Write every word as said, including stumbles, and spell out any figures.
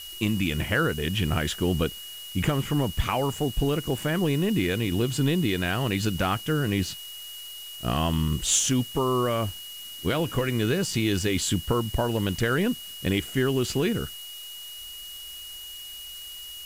Indian heritage in high school, but he comes from a powerful political family in India, and he lives in India now, and he's a doctor, and he's um, super, uh, well, according to this, he is a superb parliamentarian and a fearless leader.